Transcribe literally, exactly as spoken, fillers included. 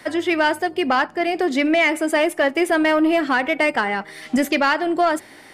राजू श्रीवास्तव की बात करें तो जिम में एक्सरसाइज करते समय उन्हें हार्ट अटैक आया, जिसके बाद उनको